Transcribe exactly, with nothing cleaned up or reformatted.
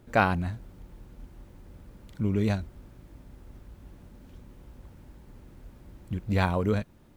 การนะรู้หรือยังหยุดยาวด้วย